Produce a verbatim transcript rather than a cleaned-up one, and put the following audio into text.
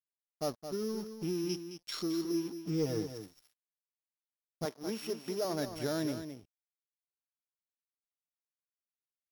of who he truly is. Like we should be on a journey.